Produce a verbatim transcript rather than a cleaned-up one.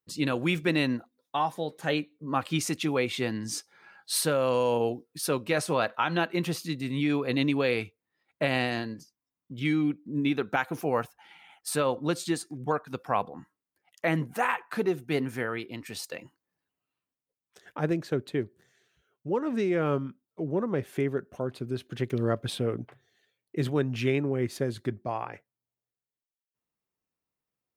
you know, we've been in awful tight Maquis situations. So, so guess what? I'm not interested in you in any way, and you neither, back and forth. So let's just work the problem. And that could have been very interesting. I think so too. One of the, um, one of my favorite parts of this particular episode is when Janeway says goodbye.